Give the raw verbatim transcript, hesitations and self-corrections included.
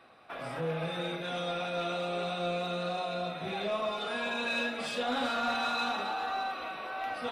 زينب يا انشا